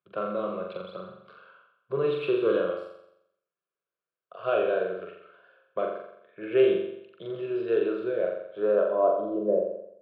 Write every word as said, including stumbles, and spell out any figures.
Bir tane daha anlatacağım sana. Buna hiçbir şey söyleyemezsin. Hayır hayır dur. Bak rain İngilizce yazıyor ya. R A I N.